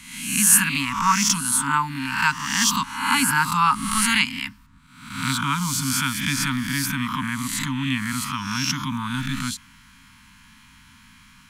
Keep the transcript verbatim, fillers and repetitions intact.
Iz Srbije poriču da su naumili tako nešto, a iz NATO-a upozorenje. Razgovarao sam sa specijalnim predstavnikom Evropske unije Miroslavom Lajčekom o napetosti